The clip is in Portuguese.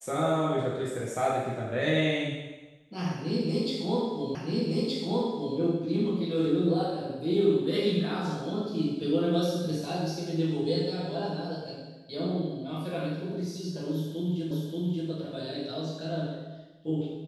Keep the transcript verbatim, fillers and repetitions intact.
São, eu já estou estressado aqui também. Ah, nem, nem te conto, pô. Nem, nem te conto, pô. Meu primo, aquele orelhudo lá, cara, veio, veio aqui em casa ontem, pegou o negócio emprestado, disse que ia me devolver até agora nada, cara. E é, um, é uma ferramenta que eu preciso, cara. Eu uso todo dia, uso todo dia pra trabalhar e tal. O cara, pô,